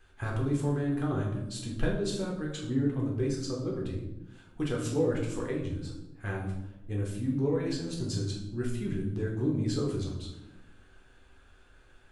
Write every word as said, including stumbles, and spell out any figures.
Happily for mankind, stupendous fabrics reared on the basis of liberty, which have flourished for ages, have, in a few glorious instances, refuted their gloomy sophisms.